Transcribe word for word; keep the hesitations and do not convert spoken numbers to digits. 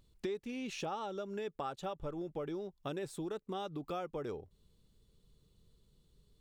તેથી, શાહ આલમને પાછા ફરવું પડ્યું અને સુરતમાં દુકાળ પડ્યો.